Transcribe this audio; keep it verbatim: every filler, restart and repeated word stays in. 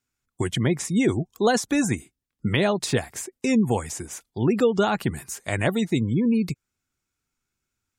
which makes you less busy. Mail checks, invoices, legal documents, and everything you need to